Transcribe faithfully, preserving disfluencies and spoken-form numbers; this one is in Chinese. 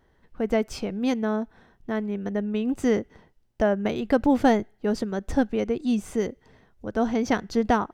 会在前面呢？那你们的名字的每一个部分有什么特别的意思，我都很想知道。